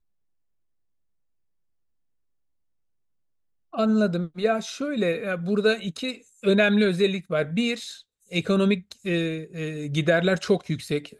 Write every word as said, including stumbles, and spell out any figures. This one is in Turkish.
Anladım. Ya şöyle, e, burada iki önemli özellik var. Bir, ekonomik e, e, giderler çok yüksek.